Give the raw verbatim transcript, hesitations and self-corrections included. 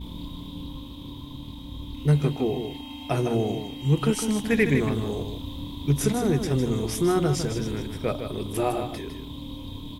なんかこう、あの、昔のテレビのあの、映らないチャンネルの砂嵐あるじゃないですか。あの、ザーっていう。